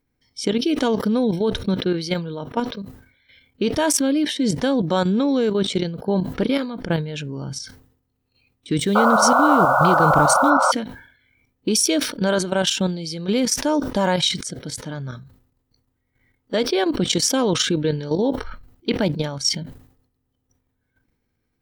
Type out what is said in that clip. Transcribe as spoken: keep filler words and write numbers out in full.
Сергей толкнул воткнутую в землю лопату, и та, свалившись, долбанула его черенком прямо промеж глаз. Тютюнин взвыл, мигом проснулся и, сев на разворошенной земле, стал таращиться по сторонам. Затем почесал ушибленный лоб и поднялся.